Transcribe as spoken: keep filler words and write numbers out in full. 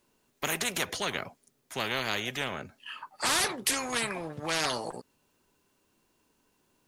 But I did get Pluggo. Pluggo, how you doing? I'm doing well.